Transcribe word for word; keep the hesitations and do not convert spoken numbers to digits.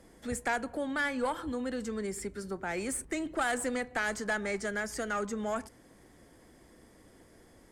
O estado com o maior número de municípios do país tem quase metade da média nacional de mortes